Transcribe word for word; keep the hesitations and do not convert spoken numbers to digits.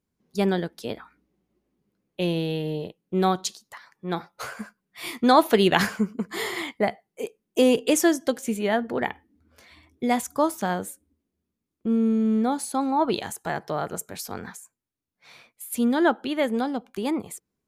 ya no lo quiero. Eh, no, chiquita, no. No, Frida. La, eh, eh, eso es toxicidad pura. Las cosas no son obvias para todas las personas. Si no lo pides, no lo obtienes.